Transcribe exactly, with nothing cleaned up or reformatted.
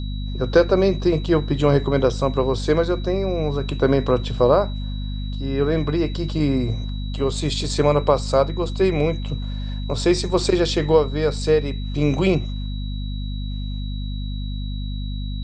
Eu até também tenho aqui, eu pedi uma recomendação para você, mas eu tenho uns aqui também para te falar, que eu lembrei aqui que, que eu assisti semana passada e gostei muito. Não sei se você já chegou a ver a série Pinguim.